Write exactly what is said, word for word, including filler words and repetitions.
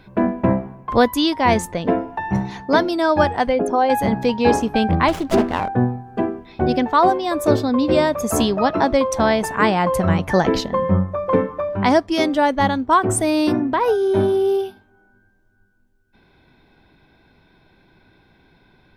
What do you guys think? Let me know what other toys and figures you think I should check out. You can follow me on social media to see what other toys I add to my collection. I hope you enjoyed that unboxing. Bye!